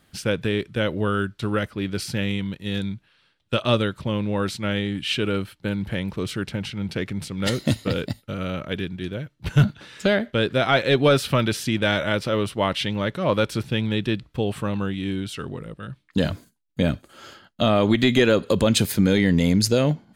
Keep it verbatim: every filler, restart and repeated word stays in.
that they that were directly the same in the other Clone Wars, and I should have been paying closer attention and taking some notes, but uh, I didn't do that. Sorry, but that, I, it was fun to see that as I was watching. Like, oh, that's a thing they did pull from or use or whatever. Yeah, yeah. Uh, we did get a, a bunch of familiar names though